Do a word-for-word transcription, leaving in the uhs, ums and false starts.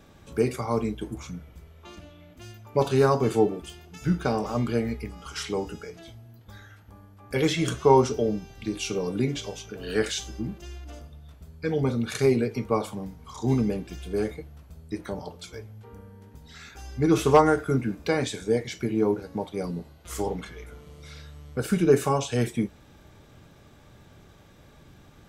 beetverhouding te oefenen. Materiaal bijvoorbeeld buccaal aanbrengen in een gesloten beet. Er is hier gekozen om dit zowel links als rechts te doen en om met een gele in plaats van een groene mengtip te werken. Dit kan alle twee. Middels de wanger kunt u tijdens de verwerkingsperiode het materiaal nog vormgeven. Met Future Day Fast heeft u